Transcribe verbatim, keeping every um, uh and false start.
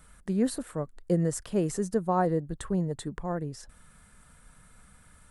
The usufruct in this case is divided between the two parties.